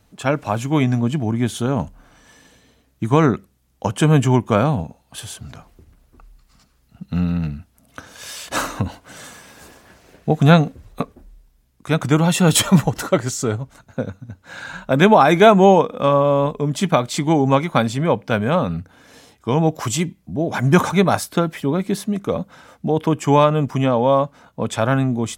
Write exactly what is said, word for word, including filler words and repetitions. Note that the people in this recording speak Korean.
잘 봐주고 있는 건지 모르겠어요. 이걸 어쩌면 좋을까요? 하셨습니다. 음, 뭐 그냥 그냥 그대로 하셔야죠. 뭐 어떡하겠어요. 아, 근데 뭐 아이가 뭐 어, 음치 박치고 음악에 관심이 없다면 그걸 뭐 굳이 뭐 완벽하게 마스터할 필요가 있겠습니까? 뭐 더 좋아하는 분야와 어, 잘하는 곳이